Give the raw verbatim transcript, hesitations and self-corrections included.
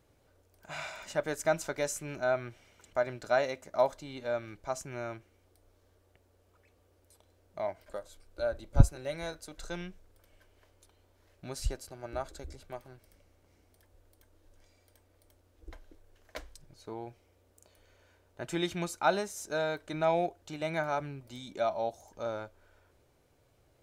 Ich habe jetzt ganz vergessen, ähm, bei dem Dreieck auch die ähm, passende... Oh Gott. Äh, die passende Länge zu trimmen. Muss ich jetzt nochmal nachträglich machen. So. Natürlich muss alles äh, genau die Länge haben, die ihr auch äh,